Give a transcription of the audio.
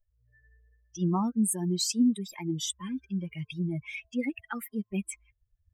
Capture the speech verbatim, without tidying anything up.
Die Morgensonne schien durch einen Spalt in der Gardine direkt auf ihr Bett,